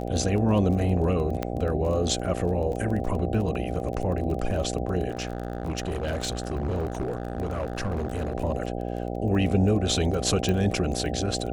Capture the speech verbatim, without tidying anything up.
As they were on the main road, there was, after all, every probability that the party would pass the bridge, which gave access to the lower court, without turning in upon it, or even noticing that such an entrance existed.